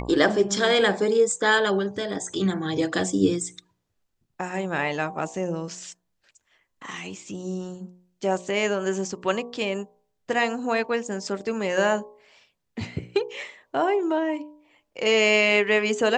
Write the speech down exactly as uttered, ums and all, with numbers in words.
Y la fecha de la feria está a la vuelta de la esquina, ma, ya casi es. Ay, mae, la fase dos. Ay, sí, ya sé, donde se supone que entra en juego el sensor de humedad. Ay, mae. Eh, revisó la